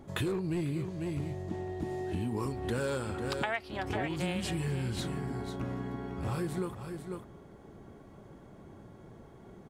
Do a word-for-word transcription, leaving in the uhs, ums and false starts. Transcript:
Kill me, me. He won't dare. I reckon you'll carry these years. I've looked, I've looked.